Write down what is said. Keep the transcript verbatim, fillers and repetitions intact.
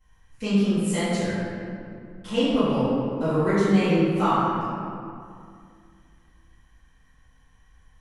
thinking center, capable of originating thought.